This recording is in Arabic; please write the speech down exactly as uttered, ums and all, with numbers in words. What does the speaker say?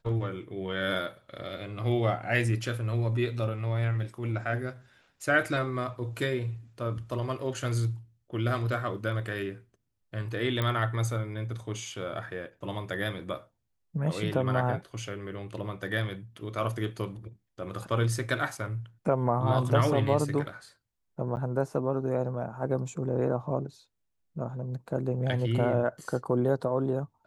هو وان هو عايز يتشاف ان هو بيقدر ان هو يعمل كل حاجة. ساعة لما اوكي، طب طالما الاوبشنز كلها متاحة قدامك اهي، انت ايه اللي منعك مثلا ان انت تخش احياء طالما انت جامد بقى؟ او ماشي. ايه اللي طب منعك ان ما انت تخش علم علوم طالما انت جامد وتعرف تجيب طب؟ طب ما تختار السكة الاحسن. طب ما هم هندسة اقنعوني ان هي السكة برضو الاحسن. طب ما هندسة برضو يعني ما حاجة مش قليلة خالص، لو احنا بنتكلم يعني ك... اكيد. ككليات عليا.